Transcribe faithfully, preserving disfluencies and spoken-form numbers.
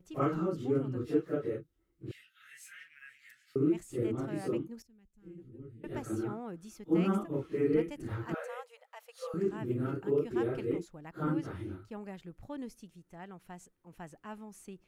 Rathaus bonjour docteur. Merci d'être avec nous ce matin. Le patient, dit ce texte, doit être atteint d'une affection grave et incurable, quelle qu'en soit la cause, qui engage le pronostic vital en phase, en phase avancée